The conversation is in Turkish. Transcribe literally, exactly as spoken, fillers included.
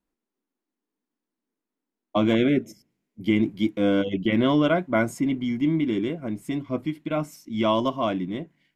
Aga evet. Gen- ge- e, genel olarak ben seni bildim bileli hani senin hafif biraz yağlı halini